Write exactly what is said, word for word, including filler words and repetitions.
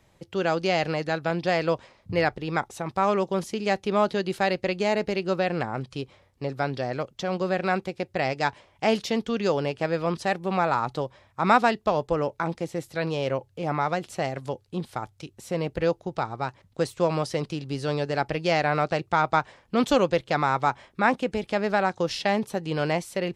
Lettura odierna è dal Vangelo. Nella prima, San Paolo consiglia a Timoteo di fare preghiere per i governanti. Nel Vangelo c'è un governante che prega. È il centurione che aveva un servo malato. Amava il popolo, anche se straniero, e amava il servo, infatti se ne preoccupava. Quest'uomo sentì il bisogno della preghiera, nota il Papa, non solo perché amava, ma anche perché aveva la coscienza di non essere il